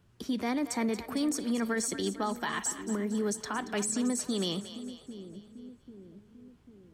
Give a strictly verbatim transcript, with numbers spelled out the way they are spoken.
He then attended Queen's University, Belfast, where he was taught by Seamus Heaney.